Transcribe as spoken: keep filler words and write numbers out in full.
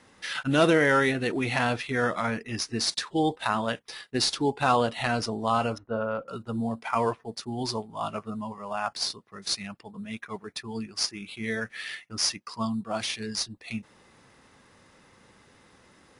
Another area that we have here are, is this tool palette. This tool palette has a lot of the, the more powerful tools. A lot of them overlap. So for example, the makeover tool you'll see here. You'll see clone brushes and paint